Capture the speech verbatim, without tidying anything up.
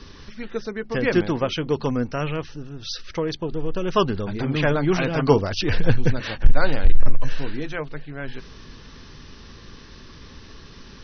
chwilkę sobie powiemy. Ten tytuł waszego komentarza w, wczoraj spowodował telefony do mnie. Musiałem znak, już reagować. To był znak zapytania i pan odpowiedział w takim razie.